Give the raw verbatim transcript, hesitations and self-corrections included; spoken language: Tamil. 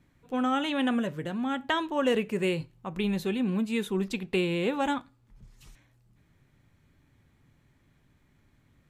போனாலும் இவன் நம்மளை விடமாட்டான் போல இருக்குதே அப்படின்னு சொல்லி மூஞ்சியை சுழிச்சுக்கிட்டே வரான்.